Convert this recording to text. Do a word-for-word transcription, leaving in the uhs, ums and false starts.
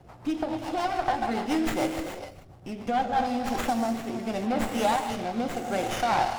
People can overuse it. You don't want to use it so much that you're going to miss the action or miss a great thought.